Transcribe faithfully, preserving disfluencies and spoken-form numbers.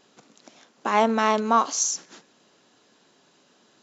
by my mouse.